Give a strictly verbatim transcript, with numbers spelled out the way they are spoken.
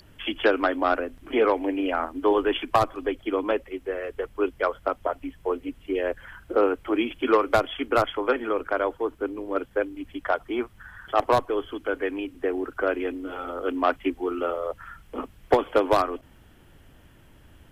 și cel mai mare din România. douăzeci și patru de kilometri de, de pârtii au stat la dispoziție uh, turiștilor, dar și brașovenilor, care au fost în număr semnificativ, aproape o sută de mii de urcări în, în masivul uh, Postăvaru.